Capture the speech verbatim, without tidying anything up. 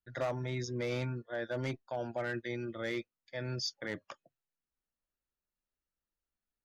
The drum is main rhythmic component in Raken script.